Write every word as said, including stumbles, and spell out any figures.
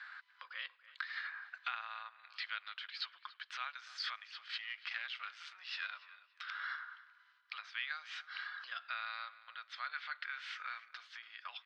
Okay. Ähm, die werden natürlich super gut bezahlt. Es ist zwar nicht so viel Cash, weil es ist nicht ähm, Las Vegas. Ja. Ähm, und der zweite Fakt ist, ähm, dass sie auch